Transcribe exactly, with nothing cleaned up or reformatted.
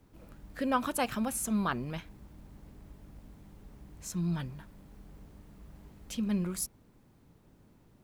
คือน้องเข้าใจคำว่าสมันไหมสมันที่มันรู้สึก